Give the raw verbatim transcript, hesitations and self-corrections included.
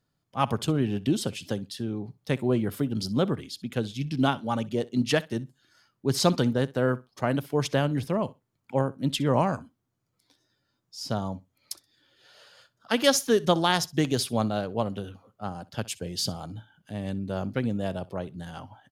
opportunity to do such a thing, to take away your freedoms and liberties, because you do not want to get injected with something that they're trying to force down your throat or into your arm. So I guess the, the last biggest one I wanted to uh, touch base on, and I'm bringing that up right now,